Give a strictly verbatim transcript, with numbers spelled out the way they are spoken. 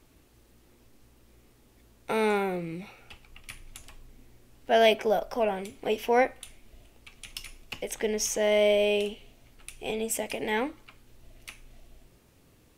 Um, but like, look, hold on, wait for it. It's gonna say any second now.